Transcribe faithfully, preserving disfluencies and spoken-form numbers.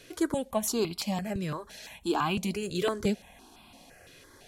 볼 것을 제안하며 이 아이들이 이런 데